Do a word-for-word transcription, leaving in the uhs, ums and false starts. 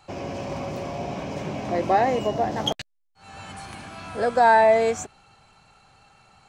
Bye bye, baba na. Hello guys.